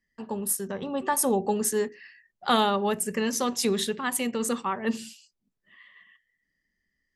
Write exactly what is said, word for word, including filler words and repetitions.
公司的，因为但是我公司，呃，我只可能说九十八线都是华人。